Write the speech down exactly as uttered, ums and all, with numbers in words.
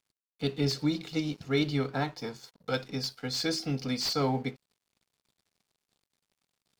It is weakly radioactive, but is persistently so because